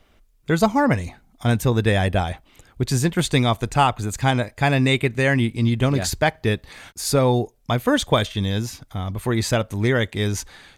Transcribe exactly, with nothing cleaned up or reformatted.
There's a harmony on Until the Day I Die, which is interesting off the top because it's kind of kind of naked there and you and you don't yeah. expect it. So my first question is, uh, before you set up the lyric, is